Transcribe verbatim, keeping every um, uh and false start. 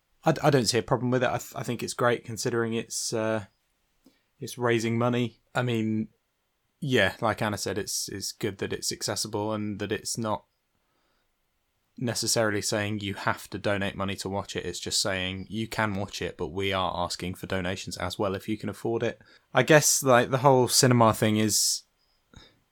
I, I don't see a problem with it. I, th- I think it's great considering it's uh, it's raising money. I mean, yeah, like Anna said, it's it's good that it's accessible and that it's not necessarily saying you have to donate money to watch it. It's just saying you can watch it, but we are asking for donations as well if you can afford it. I guess like the whole cinema thing is